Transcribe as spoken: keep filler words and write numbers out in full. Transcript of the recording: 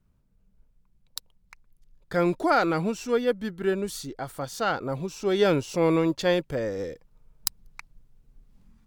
Kanko a n'ahosuo yɛ bibire no si afasa a n'ahosuo yɛ nson no nkyɛn pɛɛ.